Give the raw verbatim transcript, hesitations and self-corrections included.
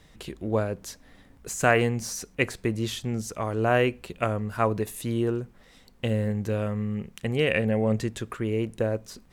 what science expeditions are like, um, how they feel, and um, and yeah, and I wanted to create that